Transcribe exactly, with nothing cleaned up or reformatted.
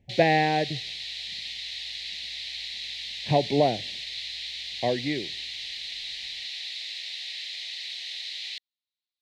bad, how blessed are you?